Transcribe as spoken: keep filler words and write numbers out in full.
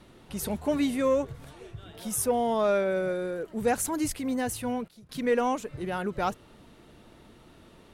qui sont conviviaux, qui sont euh, ouverts sans discrimination, qui, qui mélangent, eh bien, l'opéra